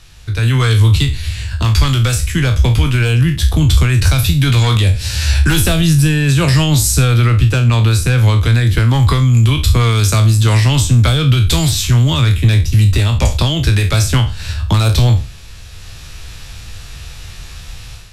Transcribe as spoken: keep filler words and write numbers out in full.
Taillot a évoqué un point de bascule à propos de la lutte contre les trafics de drogue. Le service des urgences de l'hôpital Nord-de-Sèvres connaît actuellement, comme d'autres services d'urgence, une période de tension avec une activité importante et des patients en attente